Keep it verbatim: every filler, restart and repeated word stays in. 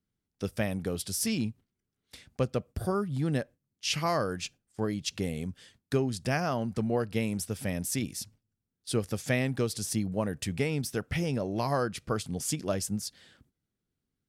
the fan goes to see, but the per unit charge for each game goes down the more games the fan sees. So if the fan goes to see one or two games, they're paying a large personal seat license,